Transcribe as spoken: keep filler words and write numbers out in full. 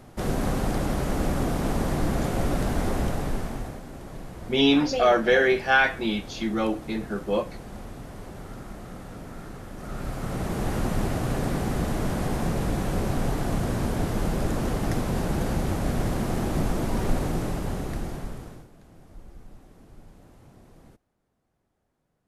Memes are very hackneyed, she wrote in her book.